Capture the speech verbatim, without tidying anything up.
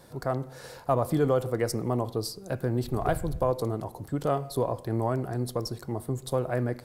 bekannt. Aber viele Leute vergessen immer noch, dass Apple nicht nur iPhones baut, sondern auch Computer, so auch den neuen einundzwanzig Komma fünf Zoll iMac,